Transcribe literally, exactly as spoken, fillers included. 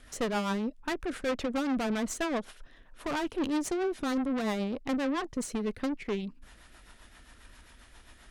said I. I prefer to run by myself, for I can easily find the way, and I want to see the country.